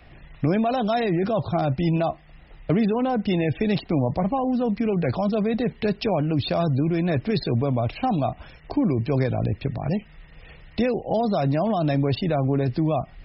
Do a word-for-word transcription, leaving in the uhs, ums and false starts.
နိုဝင်ဘာလငါရက်ရွေးကောက်ခံရပြီးနောက် အရီဇိုးနားပြည်နယ် Phoenix မြို့မှာပထမဆုံးပြုလုပ်တဲ့ ကွန်ဆာဗေးတစ်တက်ကြွလှုပ်ရှားသူတွေနဲ့တွေ့ဆုံပွဲမှာ ထရမ့်ကခုလိုပြောခဲ့တာလည်းဖြစ်ပါတယ်။ တရုတ်ဩဇာညောင်းလာနိုင်ဖွယ်ရှိတာကိုလည်းသူက